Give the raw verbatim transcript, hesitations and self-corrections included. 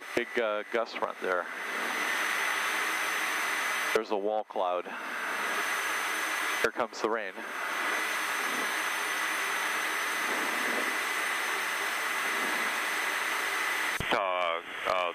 Big uh, gust front there. There's a wall cloud. Here comes the rain. Uh, uh,